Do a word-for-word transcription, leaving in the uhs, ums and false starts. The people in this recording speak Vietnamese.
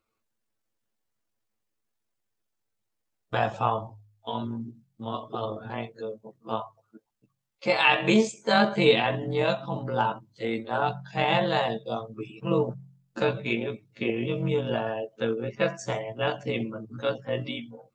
Ba phòng, một, một ờ, hai người một phòng. Cái Ibis đó thì anh nhớ không lầm thì nó khá là gần biển luôn. Có kiểu kiểu giống như là từ cái khách sạn đó thì mình có thể đi bộ